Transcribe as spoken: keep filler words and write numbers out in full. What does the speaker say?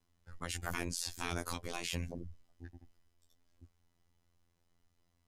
which prevents further copulation.